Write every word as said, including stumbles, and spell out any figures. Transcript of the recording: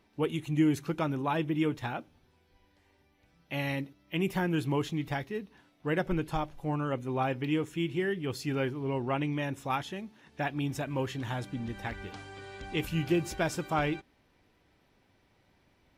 what you can do is click on the live video tab, and anytime there's motion detected, right up in the top corner of the live video feed here, you'll see like a little running man flashing. That means that motion has been detected. If you did specify